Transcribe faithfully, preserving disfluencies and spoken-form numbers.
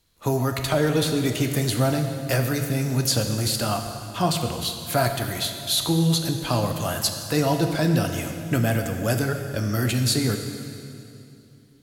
who work tirelessly to keep things running, everything would suddenly stop. Hospitals, factories, schools, and power plants, they all depend on you, no matter the weather, emergency, or